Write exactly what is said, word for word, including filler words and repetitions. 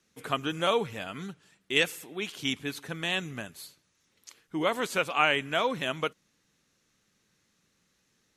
We've come to know him if we keep his commandments. Whoever says, I know him, but